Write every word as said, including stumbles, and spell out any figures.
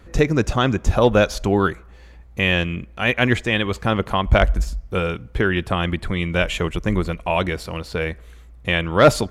taking the time to tell that story. And I understand it was kind of a compacted uh, period of time between that show, which I think was in August, I want to say, and Wrestle